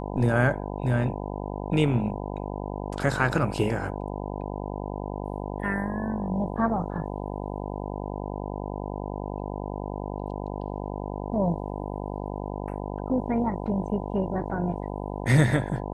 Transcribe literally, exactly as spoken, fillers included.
เนื้อเนื้อนิ่มคล้ายๆขนมเค้กอะครับอ่านึกภาพออกค่ะโอ้พูดซะอยากกินชีสเค้กแล้วตอนเนี้ย